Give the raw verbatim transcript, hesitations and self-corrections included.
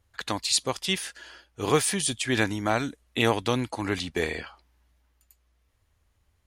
Acte anti-sportif, refuse de tuer l'animal et ordonne qu'on le libère.